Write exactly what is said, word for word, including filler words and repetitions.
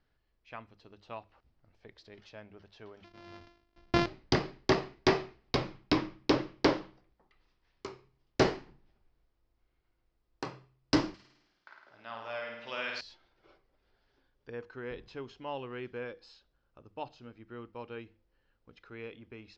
chamfer to the top and fixed each end with a two inch. And now they're in place. They've created two smaller rebates at the bottom of your brood body, which create your beast.